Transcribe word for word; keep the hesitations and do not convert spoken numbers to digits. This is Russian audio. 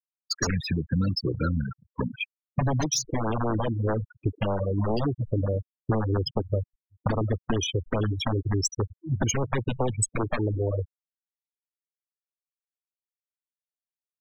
скорее всего, финансовая данная помощь. Периодически я видел какие-то моменты, когда нужно что-то дорогостоящее ставить чем-то вместе. Причем это очень спонтанно бывает.